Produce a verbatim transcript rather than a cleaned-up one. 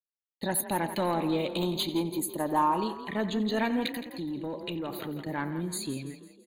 Tra sparatorie e incidenti stradali raggiungeranno il cattivo e lo affronteranno insieme.